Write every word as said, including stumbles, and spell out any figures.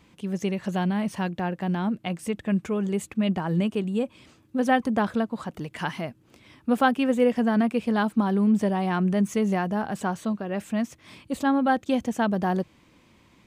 कि वज़ीर ख़जाना इसहाक डार का नाम एग्ज़िट कंट्रोल लिस्ट में डालने के लिए वज़ारत दाखिला को ख़त लिखा है। वफाकी वज़ीर ख़जाना के ख़िलाफ़ मालूम ज़राए आमदन से ज़्यादा असासों का रेफरेंस इस्लामाबाद की एहतसाब अदालत